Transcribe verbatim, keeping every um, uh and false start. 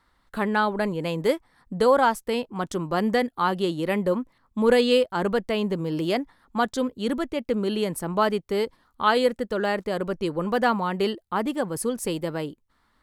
கண்ணாவுடன் இணைந்து தோ ராஸ்தே மற்றும் பந்தன் ஆகிய இரண்டும் முறையே அறுபத்தைந்து மில்லியன் மற்றும் இருபத்தெட்டு மில்லியன் சம்பாதித்து ஆயிரத்து தொள்ளாயிரத்து அறுபத்தி ஒன்பதாம் ஆண்டில் அதிக வசூல் செய்தவை.